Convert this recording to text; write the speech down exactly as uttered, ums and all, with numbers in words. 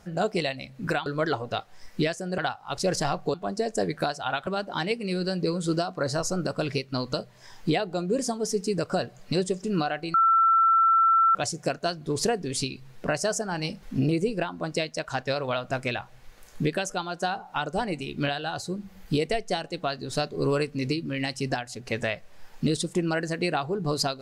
न केल्याने ग्राम उलमडला होता। या संदर्भात अक्षरशः कोलपंचायतचा विकास आराखड्यात अनेक निवेदन देऊन सुद्धा प्रशासन दखल घेत नव्हतं। या गंभीर समस्येची दखल न्यूज फिफ्टीन मराठी प्रकाशित करताच दुसऱ्या दिवशी प्रशासनाने निधी ग्रामपंचायतच्या खात्यावर वळवता केला। विकास कामाचा अर्धा निधी मिळाला असून येत्या चार ते पाच दिवसात उर्वरित निधी मिळण्याची दाट शक्यता आहे। News fifteen मराठीसाठी Rahul भाऊसागर।